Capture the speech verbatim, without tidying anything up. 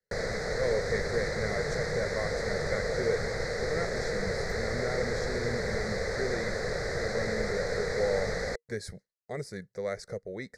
Oh, okay, great. Now I checked that box and it's back to it. But we're not machines, and I'm not a machine, and I'm really kind of running into that brick wall. This, honestly, the last couple weeks,